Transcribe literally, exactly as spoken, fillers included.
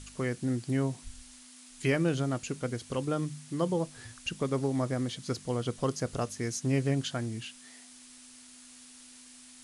po jednym dniu wiemy, że na przykład jest problem, no bo przykładowo umawiamy się w zespole, że porcja pracy jest nie większa niż